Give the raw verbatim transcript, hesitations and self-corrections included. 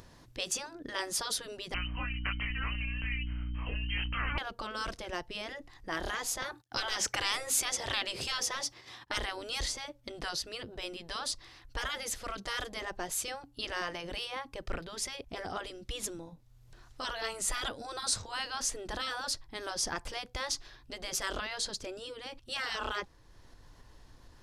Beijing lanzó su invitación. El color de la piel, la raza o las creencias religiosas a reunirse en dos mil veintidós para disfrutar de la pasión y la alegría que produce el olimpismo. Organizar unos juegos centrados en los atletas de desarrollo sostenible y ahorrar